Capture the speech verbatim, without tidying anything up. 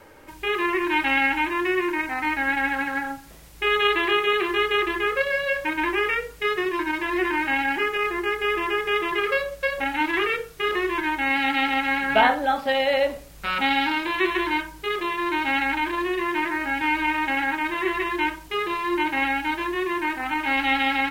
Balancer